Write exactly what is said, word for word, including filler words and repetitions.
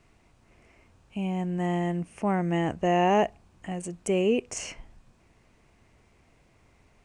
and then format that as a date.